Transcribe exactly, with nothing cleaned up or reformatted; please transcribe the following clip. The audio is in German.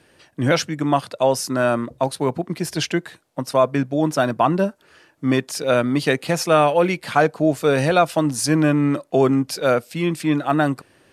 ein Hörspiel gemacht aus einem Augsburger Puppenkiste-Stück, und zwar Bilbo und seine Bande, mit äh, Michael Kessler, Olli Kalkofe, Hella von Sinnen und äh, vielen, vielen anderen